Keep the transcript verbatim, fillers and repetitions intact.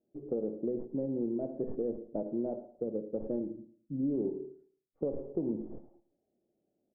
to replace many matrices but not to represent view costumes.